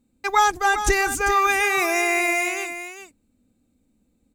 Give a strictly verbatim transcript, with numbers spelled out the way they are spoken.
Wash my tears away.